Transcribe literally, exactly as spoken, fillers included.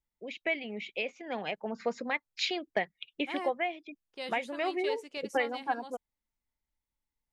os pelinhos. Esse não, é como se fosse uma tinta e é, ficou verde. Que é mas no meu viu, esse que eles fazem a remoção.